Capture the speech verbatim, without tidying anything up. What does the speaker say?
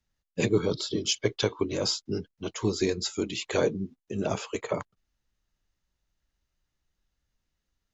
Er gehört zu den spektakulärsten Natursehenswürdigkeiten in Afrika.